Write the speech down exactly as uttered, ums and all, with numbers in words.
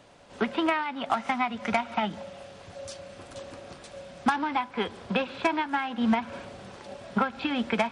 内側にお下がりください。まもなく列車が参ります。ご注意ください。